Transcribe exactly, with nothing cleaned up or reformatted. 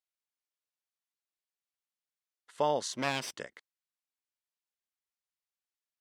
False mastic.